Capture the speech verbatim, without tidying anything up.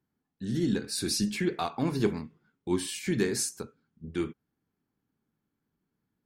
L'île se situe à environ au sud-est de